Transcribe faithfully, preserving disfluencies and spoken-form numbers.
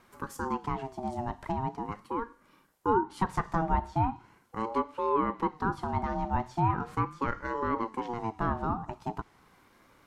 Pour s'en écart, j'utilise le mode priorité ouverture. Ou sur certains boîtiers, euh, depuis euh, peu de temps sur mes derniers boîtiers, en fait, il y a un mode que je n'avais pas avant et qui est